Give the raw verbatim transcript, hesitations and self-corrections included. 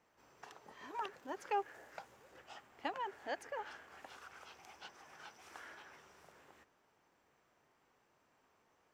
Come on, let's go. Come on, let's go.